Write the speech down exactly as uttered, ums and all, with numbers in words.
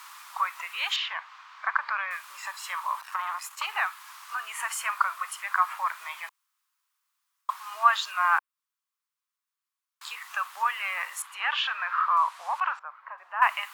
какой-то вещи, да, которые не совсем в твоем стиле, ну, не совсем как бы тебе комфортные. Можно каких-то более сдержанных образов, когда это